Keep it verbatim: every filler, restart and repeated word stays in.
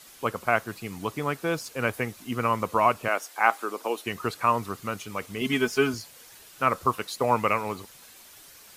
like a Packer team looking like this. And I think even on the broadcast after the postgame, Chris Collinsworth mentioned like maybe this is not a perfect storm, but I don't know,